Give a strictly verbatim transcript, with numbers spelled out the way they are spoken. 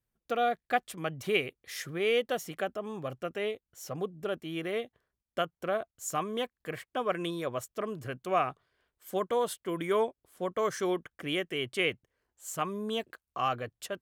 अत्र कच् मध्ये श्वेतसिकतं वर्तते समुद्रतीरे तत्र सम्यक् कृष्णवर्णीयवस्त्रं धृत्वा फोटोस्टुडियो फोटोशूट् क्रियते चेत् सम्यक् आगच्छत्